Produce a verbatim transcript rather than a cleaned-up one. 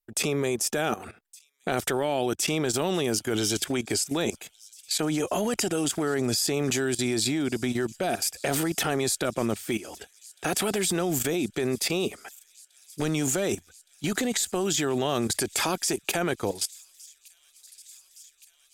teammates down. After all, a team is only as good as its weakest link. So you owe it to those wearing the same jersey as you to be your best every time you step on the field. That's why there's no vape in team. When you vape, you can expose your lungs to toxic chemicals